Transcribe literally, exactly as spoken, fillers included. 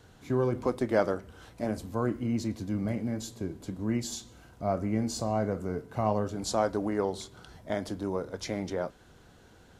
purely put together, and it's very easy to do maintenance, to, to grease uh, the inside of the collars, inside the wheels, and to do a, a change out.